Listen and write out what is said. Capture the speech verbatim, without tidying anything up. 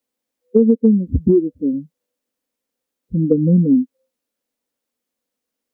Everything is beautiful from the moment